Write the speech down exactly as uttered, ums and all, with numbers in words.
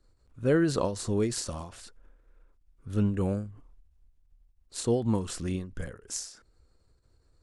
There is also a soft Vendôme, sold mostly in Paris.